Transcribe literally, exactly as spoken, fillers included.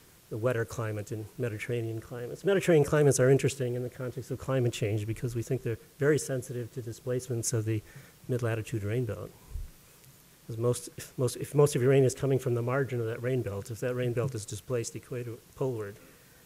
the wetter climate and Mediterranean climates. Mediterranean climates are interesting in the context of climate change because we think they're very sensitive to displacements of the mid-latitude rain belt. Because most if, most, if most of your rain is coming from the margin of that rain belt, if that rain belt is displaced equator poleward,